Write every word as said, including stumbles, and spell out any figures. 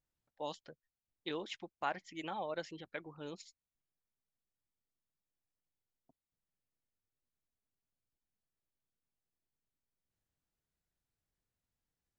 posta, eu, tipo, paro de seguir na hora, assim, já pego o ranço.